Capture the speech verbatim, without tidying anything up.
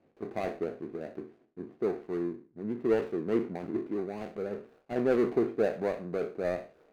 the podcast is up. It's, it's still free. And you can actually make money if you want, but I, I never push that button. But uh,